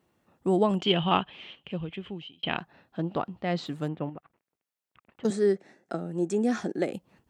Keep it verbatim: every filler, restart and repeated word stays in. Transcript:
如果忘记的话，可以回去复习一下，很短，大概十分钟吧。就是呃，你今天很累，